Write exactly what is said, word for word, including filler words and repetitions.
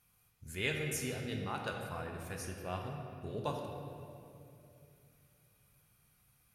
Während sie an den Marterpfahl gefesselt waren, Beobachtung!